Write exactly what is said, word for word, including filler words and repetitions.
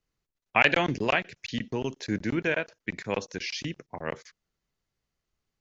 I don't like people to do that because the sheep are